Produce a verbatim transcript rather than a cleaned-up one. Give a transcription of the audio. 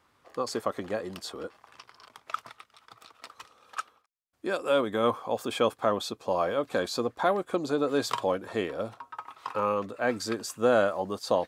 That's if I can get into it. Yeah, there we go, off-the-shelf power supply. Okay, so the power comes in at this point here and exits there on the top.